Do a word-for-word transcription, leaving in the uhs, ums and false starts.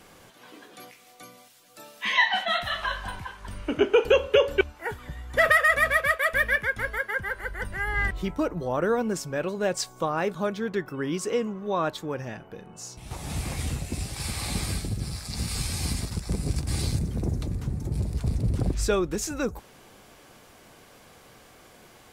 He put water on this metal that's five hundred degrees and watch what happens. So this is the